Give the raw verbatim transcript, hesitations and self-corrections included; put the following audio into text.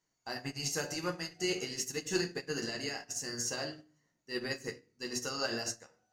Administrativamente, el estrecho depende del área censal de Bethel, del estado de Alaska.